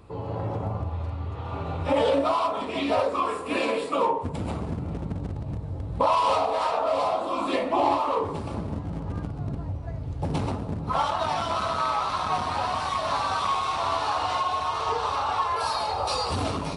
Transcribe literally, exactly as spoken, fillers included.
Em nome de Jesus Cristo, morra todos os impuros!